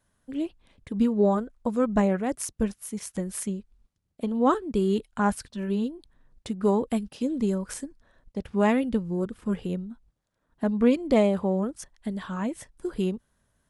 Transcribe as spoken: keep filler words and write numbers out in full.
to be won over by Red's persistency, and one day asked the ring to go and kill the oxen that were in the wood for him, and bring their horns and hides to him